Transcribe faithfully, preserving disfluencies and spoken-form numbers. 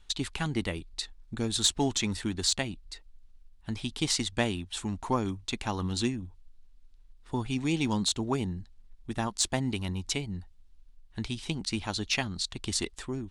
Stiff candidate goes a-sporting through the state, and he kisses babes from Quo to Kalamazoo, for he really wants to win without spending any tin, and he thinks he has a chance to kiss it through.